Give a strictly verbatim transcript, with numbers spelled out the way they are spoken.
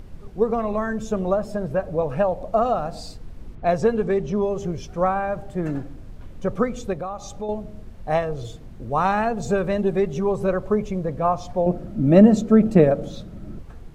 We're going to learn some lessons that will help us as individuals who strive to, to preach the gospel, as wives of individuals that are preaching the gospel, ministry tips